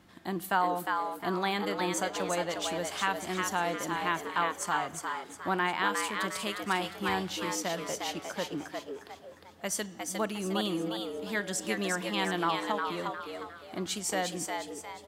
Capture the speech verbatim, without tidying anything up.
and fell and landed in such a way that she was half inside and half outside. When I asked her to take my hand, she said that she couldn't. I said, "What do you mean? Here, just give me your hand and I'll help you." And she said,